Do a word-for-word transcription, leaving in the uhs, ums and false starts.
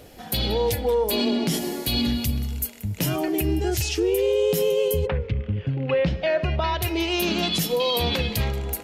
Oh, oh. Down in the street where everybody meets, oh.